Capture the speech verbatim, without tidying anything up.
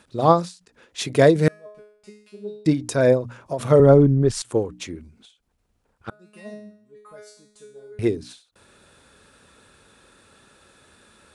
Last, she gave him a particular detail of her own misfortunes, and again requested to know his.